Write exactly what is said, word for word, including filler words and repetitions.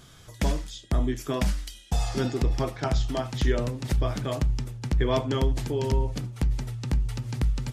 And we've got friend of the podcast, Matt Jones, back on, who I've known for